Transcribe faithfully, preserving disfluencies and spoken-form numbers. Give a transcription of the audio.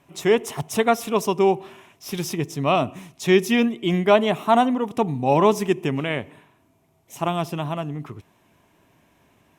죄 자체가 싫어서도 싫으시겠지만 죄 지은 인간이 하나님으로부터 멀어지기 때문에 사랑하시는 하나님은 그것